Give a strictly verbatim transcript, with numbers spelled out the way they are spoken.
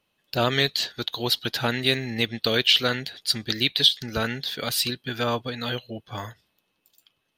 Damit wird Großbritannien neben Deutschland zum beliebtesten Land für Asylbewerber in Europa.